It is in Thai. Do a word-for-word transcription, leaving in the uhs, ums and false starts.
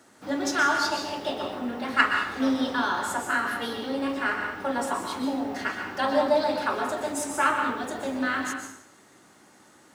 แล้วเมื่อเช้าเช็คแพ็กเกจของคุณนุชนะคะมีเอ่อสปาฟรีด้วยนะคะคนละสองชั่วโมงค่ะก็เลือกได้เลยค่ะว่าจะเป็นสครับหรือว่าจะเป็นมาสก์